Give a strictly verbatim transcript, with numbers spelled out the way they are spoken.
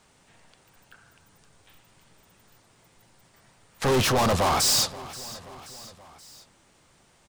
for each one of us.